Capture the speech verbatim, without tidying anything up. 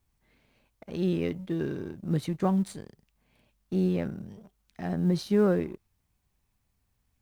et de Monsieur Zhuangzi. Et euh, euh, Monsieur